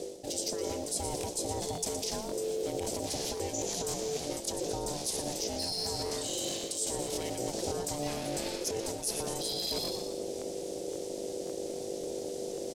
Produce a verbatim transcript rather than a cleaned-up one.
Striving to get to their potential and get them to find the club, and that's our goal. It's for the training program to start finding the club and then take them as far as we can.